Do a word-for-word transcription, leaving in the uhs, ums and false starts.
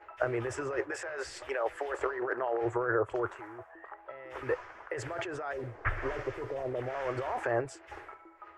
I mean, this is like, this has, you know, four three written all over it, or four two, and as much as I like to pick on the Marlins offense,